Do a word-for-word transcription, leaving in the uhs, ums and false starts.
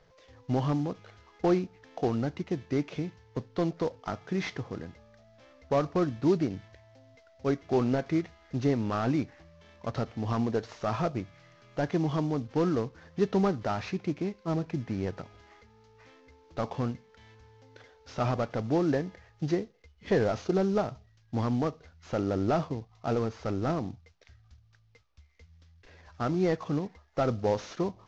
মুহাম্মদ ওই কন্যাটিকে দেখে অত্যন্ত আকৃষ্ট হলেন। পরপর দুদিন ওই কন্যাটির যে মালিক অর্থাৎ মুহাম্মদের সাহাবী, তাকে মুহাম্মদ বলল যে তোমার দাসীটিকে আমাকে দিয়ে দাও। তখন সাহাবাটা বললেন যে হে রাসূলুল্লাহ মুহাম্মদ সাল্লাল্লাহু আলাইহি ওয়াসাল্লাম, আমি এখনো তার বস্ত্র